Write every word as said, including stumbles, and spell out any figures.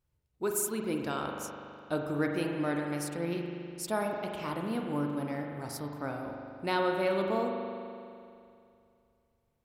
With Sleeping Dogs, a gripping murder mystery starring Academy Award winner Russell Crowe. Now available